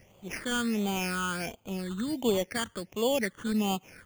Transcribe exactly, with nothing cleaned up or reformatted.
Vsem na jugu je kar toplo, recimo